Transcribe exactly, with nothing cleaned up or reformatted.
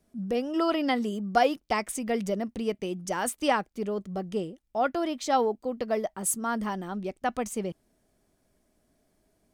ಬೆಂಗ್ಳೂರಿನಲ್ಲಿ bike ಟ್ಯಾಕ್ಸಿಗಳ್ ಜನಪ್ರಿಯತೆ ಜಾಸ್ತಿ ಆಗ್ತಿರೋದ್ ಬಗ್ಗೆ ಆಟೋ ರಿಕ್ಷಾ ಒಕ್ಕೂಟಗಳ್ ಅಸ್ಮಾಧಾನ ವ್ಯಕ್ತಪಡ್ಸಿವೆ.